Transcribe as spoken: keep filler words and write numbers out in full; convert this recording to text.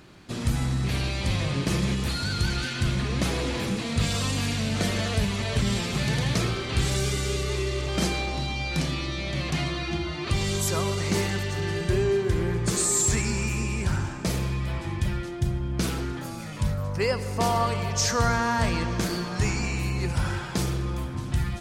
Before you try and believe,